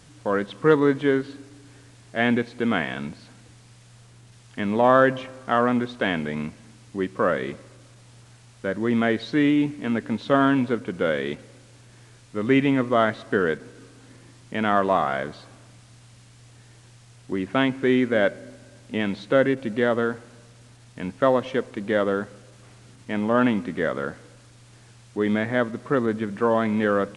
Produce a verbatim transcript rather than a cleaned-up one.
for its privileges and its demands. Enlarge our understanding, we pray, that we may see in the concerns of today the leading of thy Spirit in our lives. We thank thee that in study together, in fellowship together, in learning together, we may have the privilege of drawing nearer